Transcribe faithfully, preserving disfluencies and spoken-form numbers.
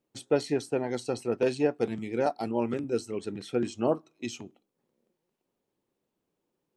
Cada espècie està en aquesta estratègia per emigrar anualment des dels hemisferis nord i sud.